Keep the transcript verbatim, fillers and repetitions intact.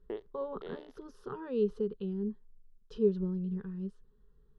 "Oh, I'm so sorry," said Anne, tears welling in her eyes.